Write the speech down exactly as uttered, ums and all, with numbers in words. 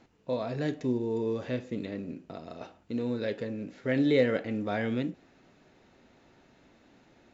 oh I like to have in an uh you know like an friendly en~ environment